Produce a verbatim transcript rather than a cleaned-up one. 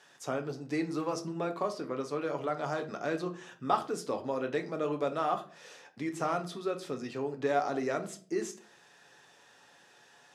zahlen müssen, denen sowas nun mal kostet, weil das soll ja auch lange halten. Also macht es doch mal oder denkt mal darüber nach. Die Zahnzusatzversicherung der Allianz ist